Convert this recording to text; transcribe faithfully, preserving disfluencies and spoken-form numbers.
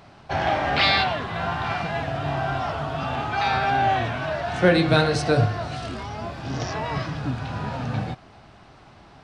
Freddie Bannister.